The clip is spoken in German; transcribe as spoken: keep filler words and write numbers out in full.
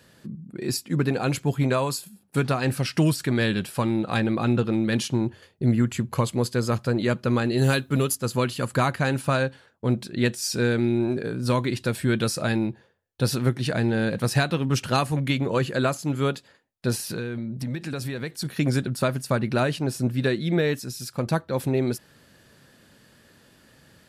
ist über den Anspruch hinaus, wird da ein Verstoß gemeldet von einem anderen Menschen im YouTube-Kosmos, der sagt dann, ihr habt da meinen Inhalt benutzt, das wollte ich auf gar keinen Fall und jetzt ähm, sorge ich dafür, dass ein, dass wirklich eine etwas härtere Bestrafung gegen euch erlassen wird. Dass ähm, die Mittel, das wieder wegzukriegen, sind im Zweifelsfall die gleichen. Es sind wieder E-Mails, es ist Kontakt aufnehmen, es